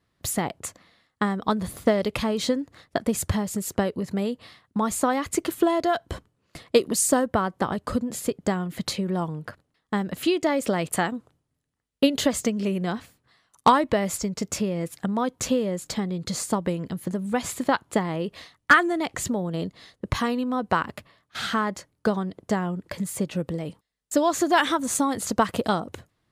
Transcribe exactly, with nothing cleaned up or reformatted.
upset. Um, on the third occasion that this person spoke with me, my sciatica flared up. It was so bad that I couldn't sit down for too long. Um, a few days later, interestingly enough, I burst into tears, and my tears turned into sobbing, and for the rest of that day and the next morning, the pain in my back had gone down considerably. So whilst I don't have the science to back it up,